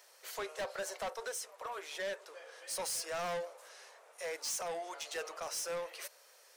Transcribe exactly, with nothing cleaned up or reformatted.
foi ter apresentado todo esse projeto social, é, de saúde, de educação, que